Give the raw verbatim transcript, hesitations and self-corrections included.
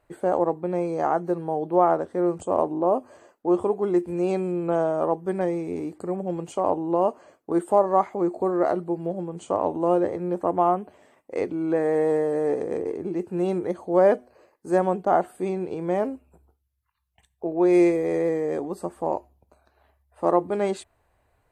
وربنا يعدي الموضوع على خير ان شاء الله، ويخرجوا الاتنين ربنا يكرمهم ان شاء الله ويفرح ويكر قلب امهم ان شاء الله، لان طبعا الاتنين اخوات زي ما انتوا عارفين، ايمان وصفاء، فربنا يشفي